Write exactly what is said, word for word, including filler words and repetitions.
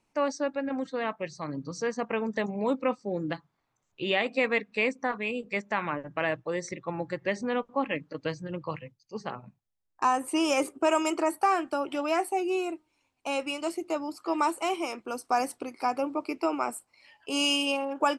todo eso depende mucho de la persona. Entonces, esa pregunta es muy profunda y hay que ver qué está bien y qué está mal para después decir como que estoy haciendo lo correcto, estoy haciendo lo incorrecto, tú sabes. Así es, pero mientras tanto, yo voy a seguir eh, viendo si te busco más ejemplos para explicarte un poquito más. Y en cualquier